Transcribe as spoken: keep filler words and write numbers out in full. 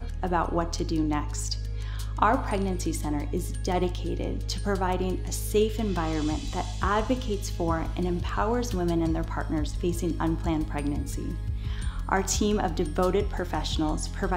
about what to do next. Our Pregnancy Center is dedicated to providing a safe environment that advocates for and empowers women and their partners facing unplanned pregnancy. Our team of devoted professionals provide